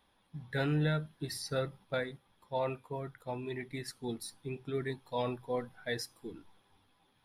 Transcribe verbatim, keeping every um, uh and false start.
Dunlap is served by Concord Community Schools, including Concord High School.